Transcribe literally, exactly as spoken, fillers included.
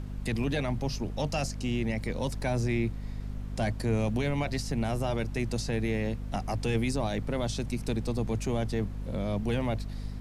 keď ľudia nám pošlú otázky, nejaké odkazy, tak uh, budeme mať ešte na záver tejto série, a, a to je výzva aj pre vás všetkých, ktorí toto počúvate, uh, budeme mať